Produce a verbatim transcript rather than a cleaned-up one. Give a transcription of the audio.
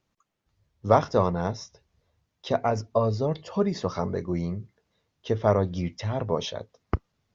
وقت آن است که از آزار طوری سخن بگوییم که فراگیرتر باشد.